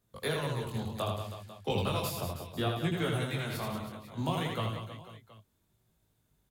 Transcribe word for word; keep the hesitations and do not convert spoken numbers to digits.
eronnut, mutta kolme lasta. Ja nykyään hänen nimensä on Marika